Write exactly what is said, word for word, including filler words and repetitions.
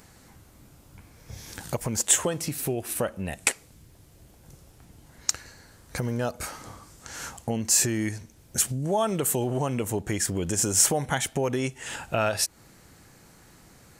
Up on his twenty-four fret neck. Coming up onto this wonderful, wonderful piece of wood. This is a swamp ash body. Uh,